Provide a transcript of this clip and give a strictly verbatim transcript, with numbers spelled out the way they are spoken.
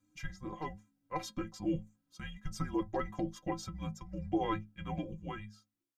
she's the have aspects of. So you could say like Bangkok's quite similar to Mumbai in a lot of ways.